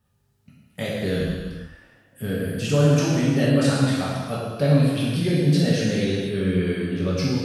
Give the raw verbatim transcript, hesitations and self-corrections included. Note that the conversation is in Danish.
at øh, øh, de store to vinde Danmarks sammenhængskraft. Og der kan man, hvis man kigger i den internationale øh, litteratur,